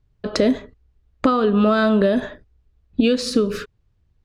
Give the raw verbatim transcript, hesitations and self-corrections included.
Paul Mwanga, Yusuf